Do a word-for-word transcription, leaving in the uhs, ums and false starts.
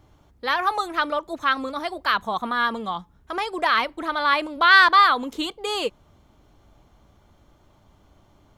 แล้วถ้ามึงทำรถกูพังมึงต้องให้กูกราบขอขมามึงเหรอถ้าไม่ให้กูด่าให้กูทำอะไรมึงบ้าเปล่ามึงคิดดิ